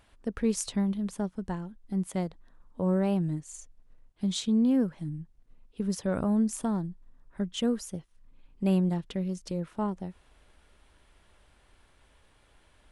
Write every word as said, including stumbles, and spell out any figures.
The priest turned himself about and said, Oremus, and she knew him. He was her own son, her Joseph, named after his dear father.